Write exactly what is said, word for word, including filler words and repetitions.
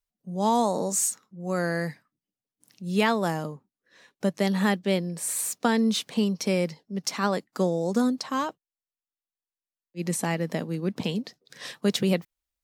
walls were yellow, but then had been sponge painted metallic gold on top. We decided that we would paint, which we had